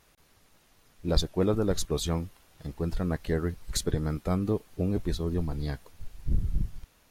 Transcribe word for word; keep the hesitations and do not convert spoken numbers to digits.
Las secuelas de la explosión encuentran a Kerry experimentando un episodio maníaco.